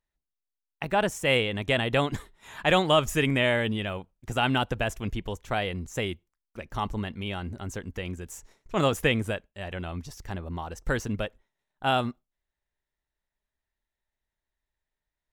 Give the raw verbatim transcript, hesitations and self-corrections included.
I gotta say, and again, I don't, I don't love sitting there and, you know, because I'm not the best when people try and say, like, compliment me on, on certain things. It's, it's one of those things that, I don't know, I'm just kind of a modest person, but, um,